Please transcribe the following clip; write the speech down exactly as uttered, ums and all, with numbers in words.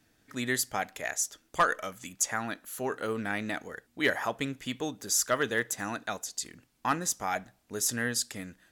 Leaders Podcast, part of the Talent four oh nine Network. We are helping people discover their talent altitude. On this pod, listeners can